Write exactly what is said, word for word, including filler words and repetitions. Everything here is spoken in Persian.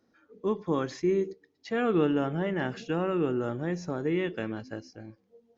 او پرسید: چرا گلدانهای نقشدار و گلدانهای ساده‌ای یک قیمت هستند؟